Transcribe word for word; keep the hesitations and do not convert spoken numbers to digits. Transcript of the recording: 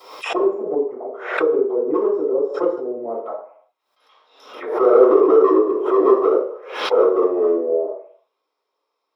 по субботнику, который планируется двадцать восьмого марта. Правильно, это суббота, поэтому